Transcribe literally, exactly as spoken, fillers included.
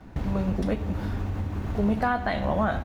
มึงกูไม่กูไม่กล้าแต่งแล้วอ่ะ